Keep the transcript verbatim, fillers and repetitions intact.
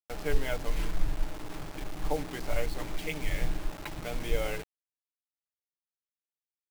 Jag ser mer som kompisar som hänger, men vi gör